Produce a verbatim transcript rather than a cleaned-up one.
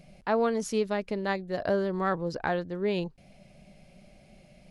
I want to see if I can knock the other marbles out of the ring.